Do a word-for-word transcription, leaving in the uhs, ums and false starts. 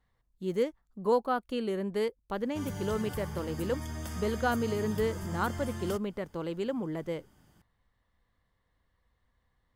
இது கோகாக்கில் இருந்து பதினைந்து கிலோமீட்டர் தொலைவிலும், பெல்காமில் இருந்து நாற்பது கிலோமீட்டர் தொலைவிலும் உள்ளது.